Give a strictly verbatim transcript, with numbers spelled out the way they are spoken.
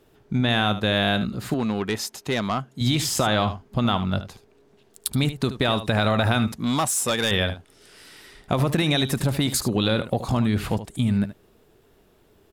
med eh, fornordiskt tema, gissar jag på namnet. Mitt upp i allt det här har det hänt massa grejer. Jag har fått ringa lite trafikskolor och har nu fått in